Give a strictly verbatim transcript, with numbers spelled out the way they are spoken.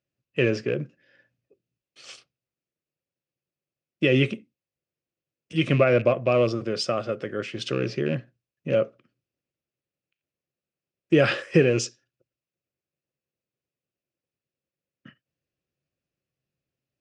It is good. Yeah, you can you can buy the bo bottles of their sauce at the grocery stores here. Yep. Yeah, it is.